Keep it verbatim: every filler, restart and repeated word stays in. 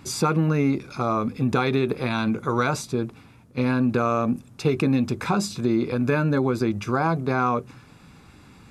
suddenly uh, indicted and arrested and um, taken into custody. And then there was a dragged out